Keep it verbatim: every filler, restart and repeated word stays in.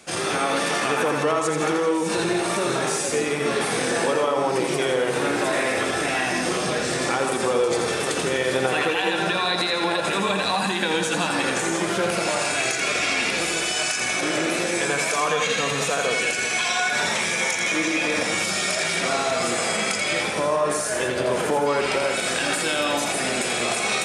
If I'm browsing through, let's see, what do I want to hear? Isley Brothers. Okay, and then I, like, I have no idea what, what audio is on this. And that's the audio that comes inside of it. Pause and go forward, back. And so